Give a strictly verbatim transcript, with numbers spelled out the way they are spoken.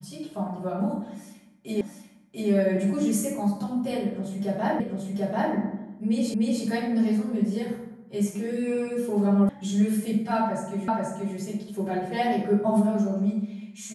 enfin au niveau amour. Et, et euh, du coup, je sais qu'en tant que tel, j'en suis capable, j'en suis capable, mais, mais j'ai quand même une raison de me dire, est-ce que faut vraiment... Je le fais pas parce que, parce que je sais qu'il faut pas le faire et qu'en vrai aujourd'hui, je suis